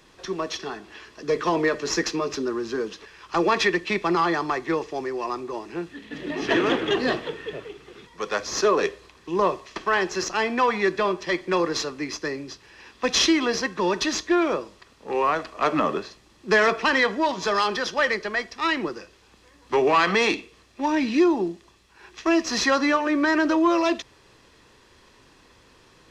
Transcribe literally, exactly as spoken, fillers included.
Too much time. They called me up for six months in the reserves. I want you to keep an eye on my girl for me while I'm gone, huh? Sheila? Yeah. But that's silly. Look, Francis, I know you don't take notice of these things, but Sheila's a gorgeous girl. Oh, I've, I've noticed. There are plenty of wolves around just waiting to make time with her. But why me? Why you? Francis, you're the only man in the world I...